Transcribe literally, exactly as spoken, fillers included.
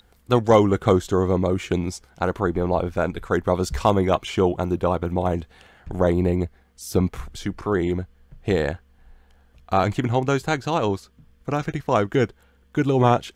the roller coaster of emotions at a premium live event. The Creed brothers coming up short and the Diamond Mine reigning some supreme here. Uh, and keeping hold of those tag titles for nine fifty-five. Good. Good little match.